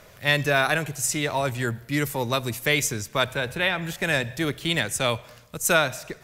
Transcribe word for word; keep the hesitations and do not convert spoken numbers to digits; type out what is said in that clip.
And uh, I don't get to see all of your beautiful, lovely faces, but uh, today I'm just going to do a keynote. So let's uh, skip